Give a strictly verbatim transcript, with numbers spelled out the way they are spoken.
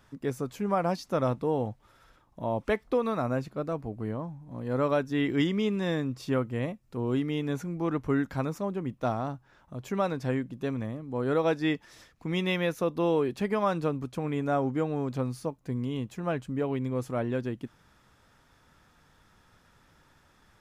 께서 출마를 하시더라도 어, 백도는 안 하실 거다 보고요. 어, 여러 가지 의미 있는 지역에 또 의미 있는 승부를 볼 가능성은 좀 있다. 어, 출마는 자유있기 때문에 뭐 여러 가지 국민의힘에서도 최경환 전 부총리나 우병우 전 수석 등이 출마를 준비하고 있는 것으로 알려져 있기